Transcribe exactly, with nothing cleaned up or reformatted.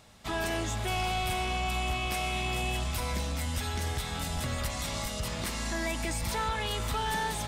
Birthday, like a story first